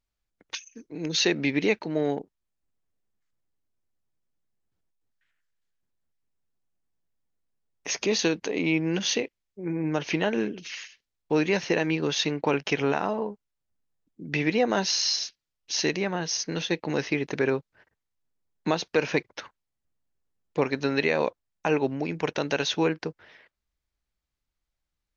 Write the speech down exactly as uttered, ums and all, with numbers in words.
No sé, viviría como, es que eso, t- y no sé, mm, al final f- podría hacer amigos en cualquier lado, viviría más, sería más, no sé cómo decirte, pero más perfecto, porque tendría algo muy importante resuelto